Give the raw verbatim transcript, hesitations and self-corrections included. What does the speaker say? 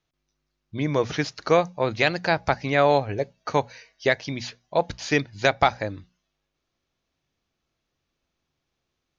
Mimo wszystko od Janka pachniało lekko jakimś obcym zapachem.